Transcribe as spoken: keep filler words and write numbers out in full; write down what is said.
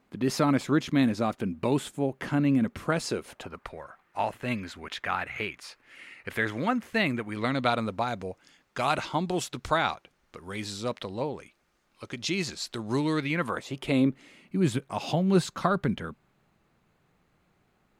The dishonest rich man is often boastful, cunning, and oppressive to the poor, all things which God hates. If there's one thing that we learn about in the Bible, God humbles the proud, but raises up the lowly. Look at Jesus, the ruler of the universe. He came, he was a homeless carpenter,